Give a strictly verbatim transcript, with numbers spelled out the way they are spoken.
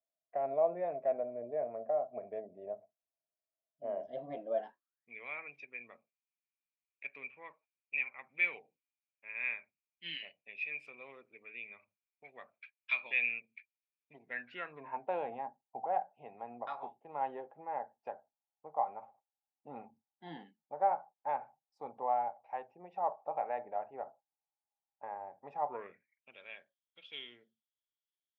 การเล่าเรื่องการดำเนินเรื่องมันก็เหมือนเดิมอยู่ดีเนาะอืมอันนี้ผมเห็นด้วยนะหรือว่ามันจะเป็นแบบการ์ตูนพวกแนวอัพเวลอ่าอืมอย่างเช่น Solo Leveling เนาะพวกแบบเป็นบุกดันเจียนเป็นฮันเตอร์อย่างเงี้ยผมก็เห็นมันแบบผุดขึ้นมาเยอะขึ้นมากจากเมื่อก่อนเนาะอืมอืมแล้วก็อ่ะส่วนตัวใครที่ไม่ชอบตั้งแต่แรกอยู่แล้วที่แบบอ่าไม่ชอบเลยตั้งแต่แรกก็คือ